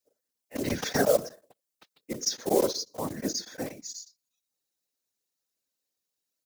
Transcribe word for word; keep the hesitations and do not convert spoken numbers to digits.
and he felt its force on his face.